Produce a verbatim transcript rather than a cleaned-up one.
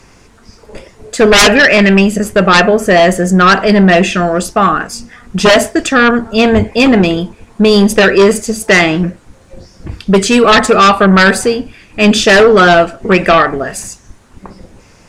To love your enemies, as the Bible says, is not an emotional response. Just the term enemy means there is disdain, but you are to offer mercy and show love regardless.